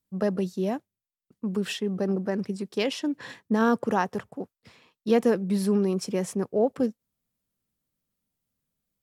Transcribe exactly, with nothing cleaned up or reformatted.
бэ бэ е, бывший Bang Bang Education, на кураторку. И это безумно интересный опыт.